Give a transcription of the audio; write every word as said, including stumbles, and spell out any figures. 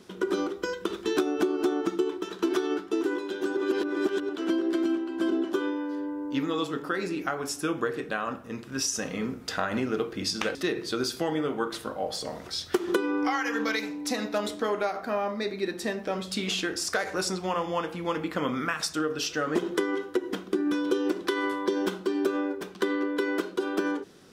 Even though those were crazy, I would still break it down into the same tiny little pieces that I did. So this formula works for all songs. Alright everybody, ten thumbs pro dot com, maybe get a ten thumbs t-shirt, Skype lessons one on one if you want to become a master of the strumming.